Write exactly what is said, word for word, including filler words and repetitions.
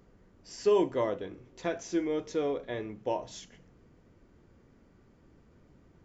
Seoul Garden, Tatsumoto and Bosch.